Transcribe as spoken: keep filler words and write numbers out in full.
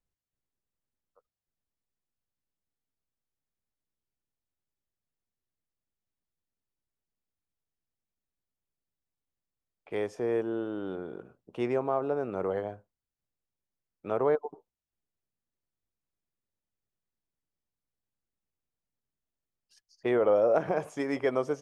¿Qué es el... ¿Qué idioma hablan en Noruega? Noruego. Sí, ¿verdad? Sí, dije, no sé